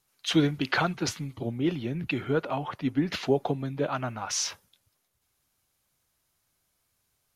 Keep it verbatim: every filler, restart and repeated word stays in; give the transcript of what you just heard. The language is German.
Zu den bekanntesten Bromelien gehört auch die wild vorkommende Ananas.